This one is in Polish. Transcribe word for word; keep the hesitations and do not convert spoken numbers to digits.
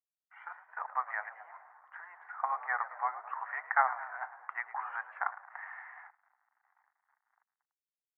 Wszyscy obawiali, czyli psychologia rozwoju człowieka w biegu życia.